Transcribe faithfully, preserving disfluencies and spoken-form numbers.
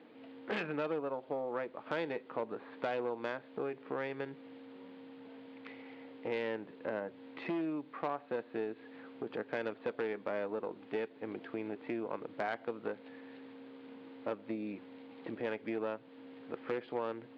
There's another little hole right behind it called the stylomastoid foramen, and uh, two processes which are kind of separated by a little dip in between the two on the back of the of the tympanic vela. The first one